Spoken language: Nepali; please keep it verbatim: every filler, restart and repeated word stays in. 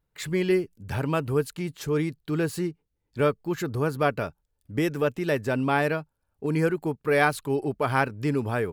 लक्ष्मीले धर्मध्वजकी छोरी तुलसी र कुशध्वजबाट वेदवतीलाई जन्माएर उनीहरूको प्रयासको उपहार दिनुभयो।